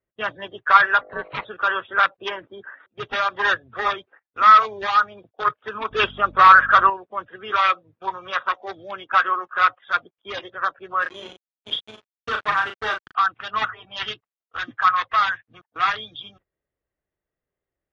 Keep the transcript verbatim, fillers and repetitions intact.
finanțe medicale, la prețuri care au și la pensii, de tăiat de război, la oameni cu ținute exemplare care au contribuit la economia sau comunii care au lucrat și la biserică, la primărie, și personalități, antrenori de merit în canotaj, la ingini.